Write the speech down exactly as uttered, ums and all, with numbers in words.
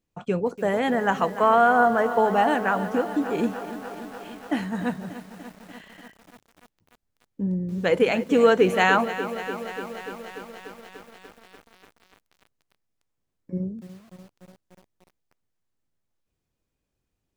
Học trường quốc tế nên là không có mấy cô bán hàng rong trước chứ chị. Ừ, vậy thì ăn trưa thì sao? Ừ.